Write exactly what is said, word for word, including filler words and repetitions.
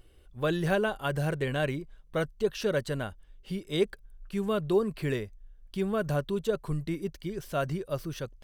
वल्ह्याला आधार देणारी प्रत्यक्ष रचना ही एक किंवा दोन खिळे किंवा धातूच्या खुंटीइतकी साधी असू शकते.